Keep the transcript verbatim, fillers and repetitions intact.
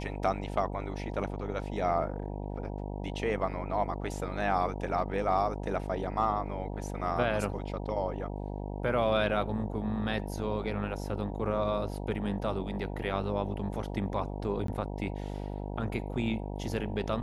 cent'anni fa, quando è uscita la fotografia, dicevano no, ma questa non è arte, la vera arte la fai a mano, questa è una, una scorciatoia. Però era comunque un mezzo che non era stato ancora sperimentato, quindi ha creato, ha avuto un forte impatto. Infatti anche qui ci sarebbe tanto